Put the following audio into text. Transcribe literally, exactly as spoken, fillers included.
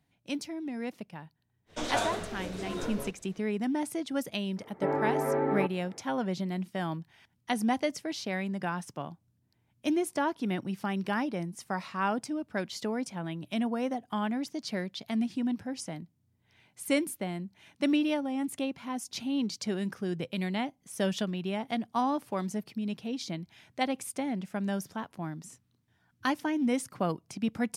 Inter Mirifica. At that time, nineteen sixty-three, the message was aimed at the press, radio, television, and film as methods for sharing the gospel. In this document, we find guidance for how to approach storytelling in a way that honors the church and the human person. Since then, the media landscape has changed to include the internet, social media, and all forms of communication that extend from those platforms. I find this quote to be particularly